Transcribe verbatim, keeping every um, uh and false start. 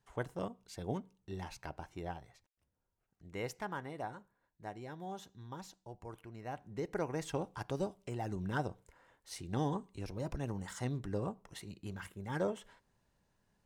esfuerzo según las capacidades. De esta manera, daríamos más oportunidad de progreso a todo el alumnado. Si no, y os voy a poner un ejemplo, pues imaginaros